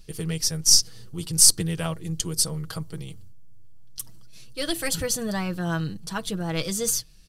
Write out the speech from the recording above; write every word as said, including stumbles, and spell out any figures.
if it makes sense, we can spin it out into its own company. You're the first person that I've um, talked to about it. Is this